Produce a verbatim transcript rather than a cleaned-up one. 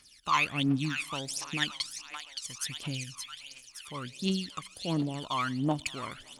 Spy on you, false knight. That's okay, for ye of Cornwall are not worth